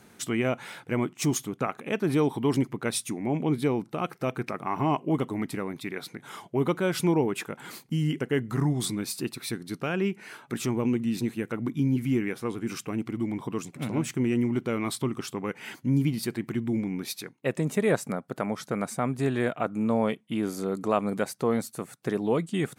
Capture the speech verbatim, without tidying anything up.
что я прямо чувствую, так, это делал художник по костюмам, он сделал так, так и так, ага, ой, какой материал интересный, ой, какая шнуровочка. И такая грузность этих всех деталей, причем во многие из них я как бы и не верю, я сразу вижу, что они придуманы художниками-постановщиками, uh-huh. я не улетаю настолько, чтобы не видеть этой придуманности. Это интересно, потому что на самом деле одно из главных достоинств трилогии в